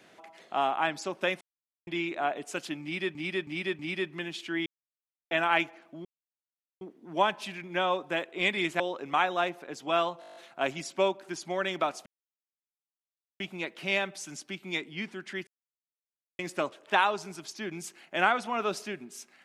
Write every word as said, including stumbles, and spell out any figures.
Uh, I'm so thankful for Andy. Uh, it's such a needed, needed, needed, needed ministry. And I w- want you to know that Andy is helpful in my life as well. Uh, he spoke this morning about speaking at camps and speaking at youth retreats to thousands of students. And I was one of those students.